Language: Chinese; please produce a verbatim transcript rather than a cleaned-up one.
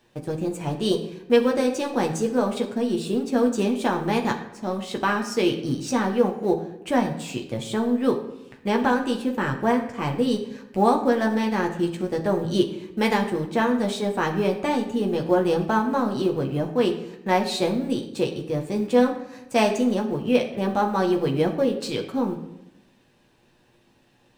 昨天裁定，美国的监管机构是可以寻求减少 Meta 从十八岁以下用户赚取的收入。联邦地区法官凯利驳回了 Meta 提出的动议。Meta 主张的是法院代替美国联邦贸易委员会来审理这一个纷争。在今年五月，联邦贸易委员会指控